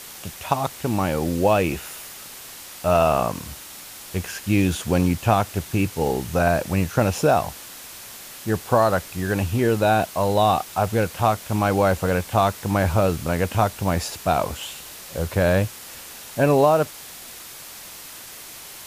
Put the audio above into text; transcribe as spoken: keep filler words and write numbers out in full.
to talk to my wife um, excuse when you talk to people that when you're trying to sell your product. You're going to hear that a lot. I've got to talk to my wife. I got to talk to my husband. I got to talk to my spouse. Okay? And a lot of